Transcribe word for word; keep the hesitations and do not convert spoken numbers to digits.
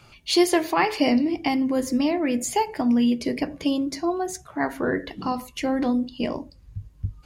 She survived him and was married secondly to Captain Thomas Crawford of Jordan Hill.